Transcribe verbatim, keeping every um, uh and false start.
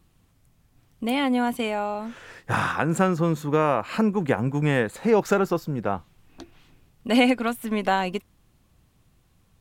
네, 안녕하세요. 야, 안산 선수가 한국 양궁에 새 역사를 썼습니다. 네, 그렇습니다. 이게